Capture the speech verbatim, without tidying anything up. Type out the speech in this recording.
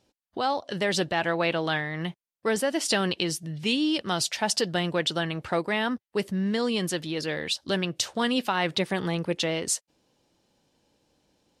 Well, there's a better way to learn. Rosetta Stone is the most trusted language learning program with millions of users learning twenty-five different languages.